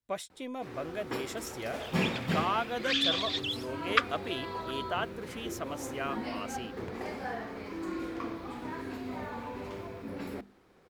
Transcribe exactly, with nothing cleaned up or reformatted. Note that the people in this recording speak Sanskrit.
पश्चिमबङ्गदेशस्य कागदचर्मउद्योगे अपि एतादृशी समस्या आसीत्।